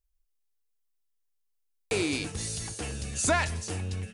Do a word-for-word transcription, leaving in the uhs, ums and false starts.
Set!